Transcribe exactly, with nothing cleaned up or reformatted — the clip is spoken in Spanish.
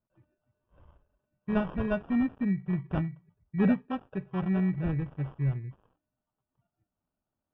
Las relaciones implican grupos que forman redes sociales.